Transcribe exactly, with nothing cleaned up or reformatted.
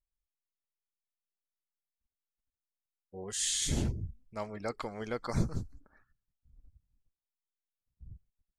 Ush. No, muy loco, muy loco.